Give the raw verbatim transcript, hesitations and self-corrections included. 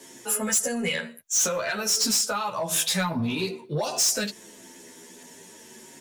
from Estonia. So Alice, to start off, tell me, what's that